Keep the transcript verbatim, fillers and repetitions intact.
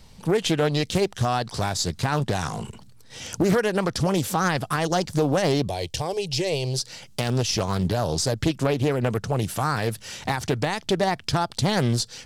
Richard on your Cape Cod Classic Countdown. We heard at number twenty-five, I Like the Way by Tommy James and the Shondells. That peaked right here at number twenty-five after back-to-back top tens